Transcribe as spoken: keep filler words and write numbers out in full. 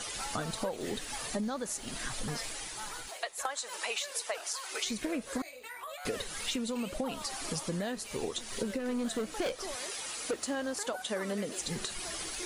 I'm told, another scene happened. At sight of the patient's face, which she's very frightened. Good. She was on the point, as the nurse thought, of going into a fit. But Turner stopped her in an instant.